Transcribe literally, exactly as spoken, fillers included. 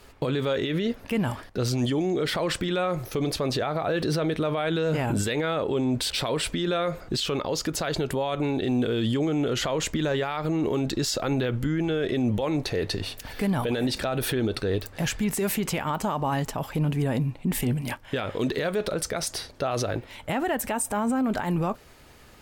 Oliver Ewy. Genau. Das ist ein junger Schauspieler, fünfundzwanzig Jahre alt ist er mittlerweile, ja. Sänger und Schauspieler, ist schon ausgezeichnet worden in äh, jungen Schauspielerjahren und ist an der Bühne in Bonn tätig. Genau. Wenn er nicht gerade Filme dreht. Er spielt sehr viel Theater, aber halt auch hin und wieder in, in Filmen, ja. Ja, und er wird als Gast da sein. Er wird als Gast da sein und einen Workshop